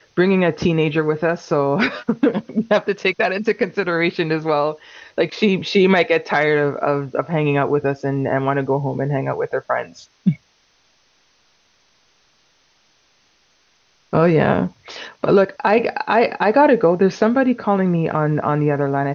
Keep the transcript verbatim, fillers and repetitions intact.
bringing a teenager with us, so we have to take that into consideration as well. Like she she might get tired of, of, of hanging out with us and, and want to go home and hang out with her friends. Oh yeah. But look, I I I gotta go. There's somebody calling me on on the other line. I